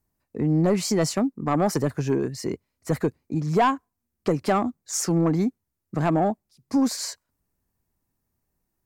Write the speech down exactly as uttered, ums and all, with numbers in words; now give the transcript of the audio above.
une hallucination, vraiment, c'est-à-dire que je, c'est, c'est-à-dire qu'il y a quelqu'un sous mon lit, vraiment, qui pousse